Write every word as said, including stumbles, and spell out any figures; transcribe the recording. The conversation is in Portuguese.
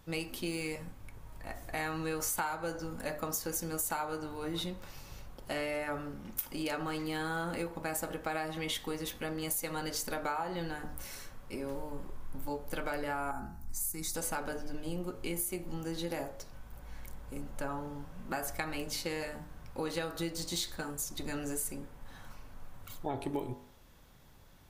Meio que é, é o meu sábado, é como se fosse meu sábado hoje. É, e amanhã eu começo a preparar as minhas coisas para minha semana de trabalho, né? Eu vou trabalhar sexta, sábado, domingo e segunda direto. Então, basicamente, é, hoje é o dia de descanso, digamos assim. Ah, que bom.